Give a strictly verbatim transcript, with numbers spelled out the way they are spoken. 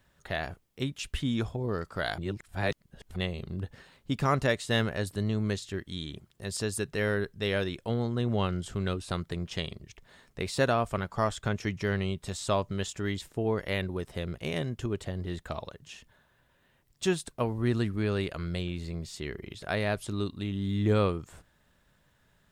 H P Horrorcraft had named. He contacts them as the new Mister E and says that they're they are the only ones who know something changed. They set off on a cross-country journey to solve mysteries for and with him and to attend his college. Just a really, really amazing series. I absolutely love